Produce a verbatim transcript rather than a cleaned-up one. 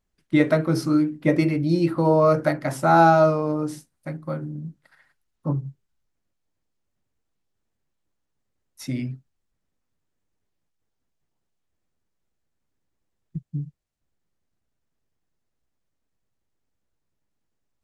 que ya están con su, que ya tienen hijos, están casados, están con, con- sí.